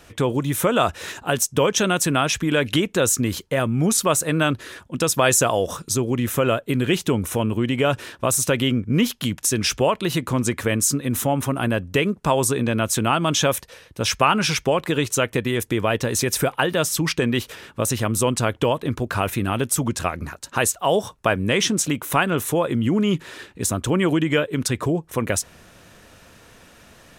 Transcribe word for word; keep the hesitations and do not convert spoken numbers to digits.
Rudi Völler, als deutscher Nationalspieler geht das nicht. Er muss was ändern und das weiß er auch, so Rudi Völler in Richtung von Rüdiger. Was es dagegen nicht gibt, sind sportliche Konsequenzen in Form von einer Denkpause in der Nationalmannschaft. Das spanische Sportgericht, sagt der D F B weiter, ist jetzt für all das zuständig, was sich am Sonntag dort im Pokalfinale zugetragen hat. Heißt auch, beim Nations League Final Four im Juni ist Antonio Rüdiger im Trikot von Gast.